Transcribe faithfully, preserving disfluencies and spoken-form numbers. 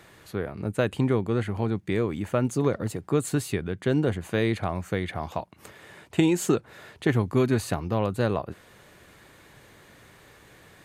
所以啊，那在听这首歌的时候就别有一番滋味，而且歌词写的真的是非常非常好。听一次这首歌就想到了在老